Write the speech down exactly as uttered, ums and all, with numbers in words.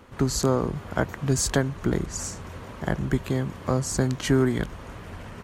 to serve at a distant place, and became a centurion.